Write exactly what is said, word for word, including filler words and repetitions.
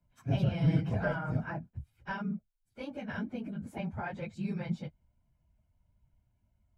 That's and right. um, yeah. I, I'm thinking, I'm thinking of the same projects you mentioned.